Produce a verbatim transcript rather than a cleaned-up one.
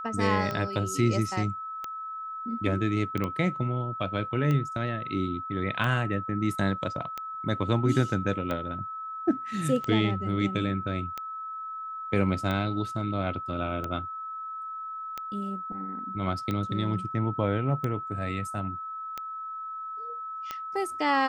De, pasado ah, y sí, sí, estar. sí. Yo Ujú. antes dije, ¿pero qué? ¿Cómo pasó al colegio? Estaba allá y, y lo dije, ah, ya entendí, está en el pasado. Me costó un poquito entenderlo, la verdad. Sí, Fui, claro, te fui un poquito entiendo. lento ahí. Pero me está gustando harto, la verdad. Epa, Nomás que no tenía qué- mucho tiempo para verlo, pero pues ahí estamos. Pues cada